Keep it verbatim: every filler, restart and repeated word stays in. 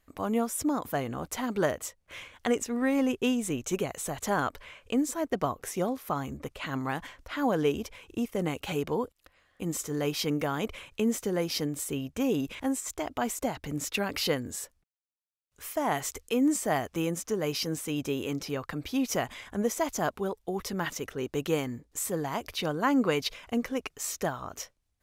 on your smartphone or tablet. And it's really easy to get set up. Inside the box you'll find the camera, power lead, Ethernet cable, installation guide, installation C D and step-by-step instructions. First, insert the installation C D into your computer and the setup will automatically begin. Select your language and click Start.